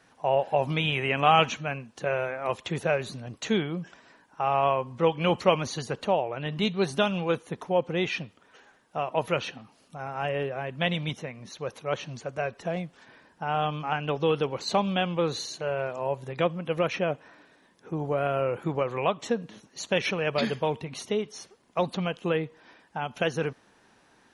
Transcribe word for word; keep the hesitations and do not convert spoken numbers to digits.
of, of me, the enlargement uh, of two thousand two, uh, broke no promises at all, and indeed was done with the cooperation uh, of Russia. Uh, I, I had many meetings with Russians at that time, um, and although there were some members uh, of the government of Russia who were who were reluctant, especially about the Baltic states, ultimately uh, President